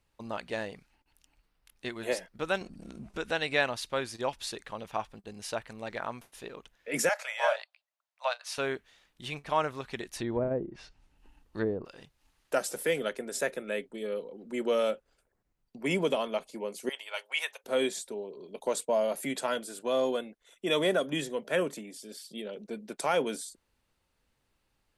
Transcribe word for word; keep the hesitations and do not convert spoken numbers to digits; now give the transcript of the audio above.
on that game. It was, yeah. but then, but then again, I suppose the opposite kind of happened in the second leg at Anfield. Exactly, yeah. Like, like so, you can kind of look at it two ways, really. That's the thing. Like in the second leg, we were, we were, we were the unlucky ones, really. Like we hit the post or the crossbar a few times as well, and you know we ended up losing on penalties. It's, you know, the the tie was